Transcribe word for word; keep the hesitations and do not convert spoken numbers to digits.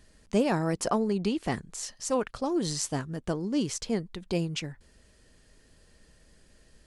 They are its only defense, so it closes them at the least hint of danger.